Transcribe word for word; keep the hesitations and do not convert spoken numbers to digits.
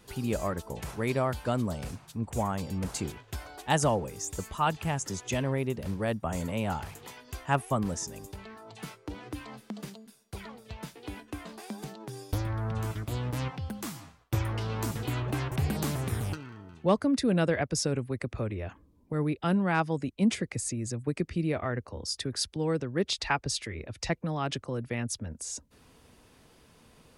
Wikipedia article, Radar, Gunlane, Nkwai, and Matu. As always, the podcast is generated and read by an A I. Have fun listening. Welcome to another episode of Wikipedia, where we unravel the intricacies of Wikipedia articles to explore the rich tapestry of technological advancements.